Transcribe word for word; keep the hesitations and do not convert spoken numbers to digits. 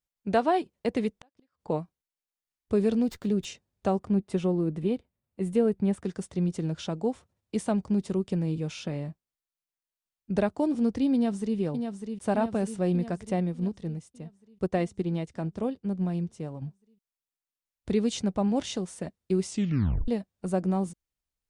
Давай, это ведь так легко. Повернуть ключ, толкнуть тяжелую дверь, сделать несколько стремительных шагов и сомкнуть руки на ее шее. Дракон внутри меня взревел, меня взрев... царапая меня своими меня когтями взрев... внутренности, пытаясь перенять контроль над моим телом. Привычно поморщился и усиленно загнал.